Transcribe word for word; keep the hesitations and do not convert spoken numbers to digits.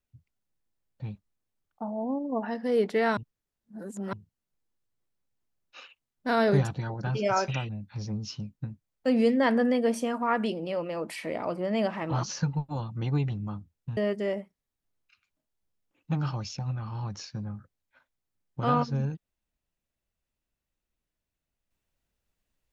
对，哦，还可以这样，呃怎么？嗯，那有机对呀对呀，我当时会一定要吃。吃到也很神奇。嗯，那云南的那个鲜花饼，你有没有吃呀？我觉得那个还蛮我好。吃过玫瑰饼吗？嗯，对对对，那个好香的，好好吃的。我当嗯，时